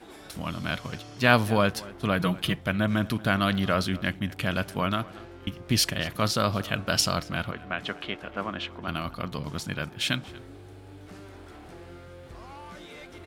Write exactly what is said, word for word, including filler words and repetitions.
volna, mert hogy gyáva volt, tulajdonképpen nem ment utána annyira az ügynek, mint kellett volna. Így piszkálják azzal, hogy hát beszart, mert hogy már csak két hete van, és akkor már nem akar dolgozni rendesen.